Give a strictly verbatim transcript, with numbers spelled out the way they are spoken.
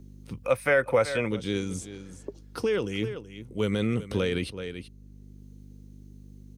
a fair question, which is clearly women played a